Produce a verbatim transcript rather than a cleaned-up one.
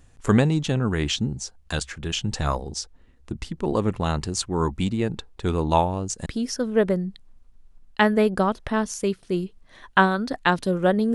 For many generations, as tradition tells, the people of Atlantis were obedient to the laws and piece of ribbon, and they got past safely, and after running